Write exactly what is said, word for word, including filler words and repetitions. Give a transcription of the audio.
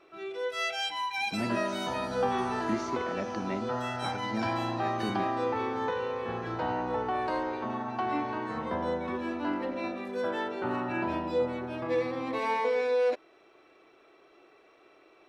Manix, blessé à l'abdomen, parvient à tenir.